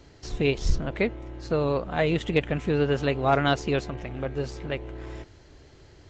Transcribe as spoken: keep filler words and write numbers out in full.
face. Okay, so I used to get confused with this like Varanasi or something, but this like